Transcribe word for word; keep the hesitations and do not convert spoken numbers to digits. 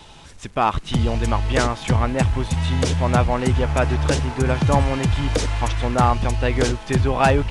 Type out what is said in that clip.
C'est parti, on démarre bien sur un air positif. En avant les gars, pas de traite ni de lâche dans mon équipe. Range ton arme, ferme ta gueule, ouvre tes oreilles.